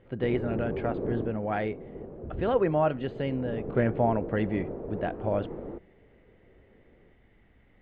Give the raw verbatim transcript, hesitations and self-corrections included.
The D's and I don't trust Brisbane away. I feel like we might have just seen the grand final preview with that Pies